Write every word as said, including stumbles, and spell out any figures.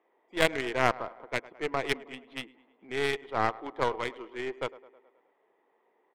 tianoera apa pakati pema M D G nezvaakutaurwa izvo zvese.